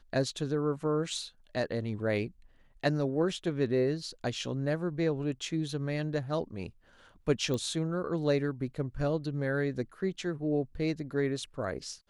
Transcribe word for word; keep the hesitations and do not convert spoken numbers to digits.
as to the reverse, at any rate. And the worst of it is, I shall never be able to choose a man to help me, but shall sooner or later be compelled to marry the creature who will pay the greatest price.